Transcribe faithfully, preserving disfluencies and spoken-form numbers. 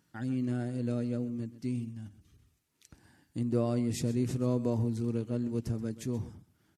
عینا الی یوم الدین. این دعای شریف را با حضور قلب و توجه